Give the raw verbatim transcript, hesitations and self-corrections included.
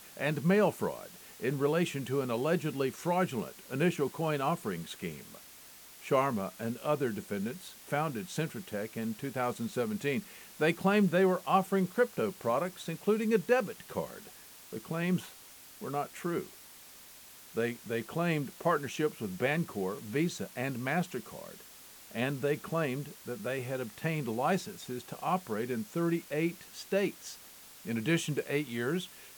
and mail fraud in relation to an allegedly fraudulent initial coin offering scheme. Sharma and other defendants founded Centratech in two thousand seventeen. They claimed they were offering crypto products, including a debit card. The claims were not true. They, they claimed partnerships with Bancor, Visa, and MasterCard, and they claimed that they had obtained licenses to operate in thirty-eight states. In addition to eight years,